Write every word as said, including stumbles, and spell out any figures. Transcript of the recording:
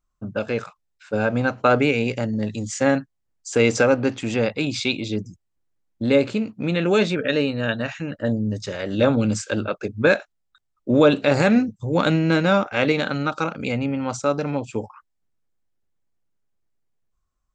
دقيقة. فمن الطبيعي أن الإنسان سيتردد تجاه أي شيء جديد، لكن من الواجب علينا نحن أن نتعلم ونسأل الأطباء. والأهم هو أننا علينا أن نقرأ يعني من مصادر موثوقة.